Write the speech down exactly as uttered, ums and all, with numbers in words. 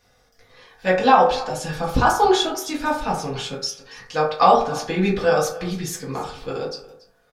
Wer glaubt, dass der Verfassungsschutz die Verfassung schützt, glaubt auch, dass Babybrei aus Babys gemacht wird.